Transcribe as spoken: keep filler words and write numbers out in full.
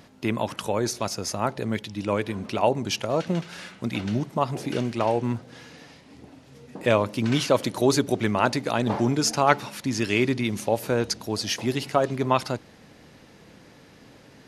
dem auch treu ist, was er sagt. Er möchte die Leute im Glauben bestärken und ihnen Mut machen für ihren Glauben. Er ging nicht auf die große Problematik ein im Bundestag, auf diese Rede, die im Vorfeld große Schwierigkeiten gemacht hat.